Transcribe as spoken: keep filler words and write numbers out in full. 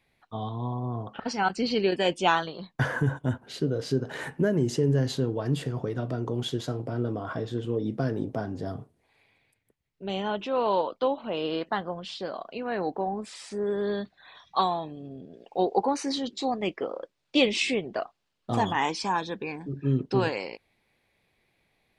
哦，我想要继续留在家里。是的，是的。那你现在是完全回到办公室上班了吗？还是说一半一半这样？没了就都回办公室了，因为我公司，嗯，我我公司是做那个电讯的，在啊，马来西亚这边，嗯嗯嗯，对，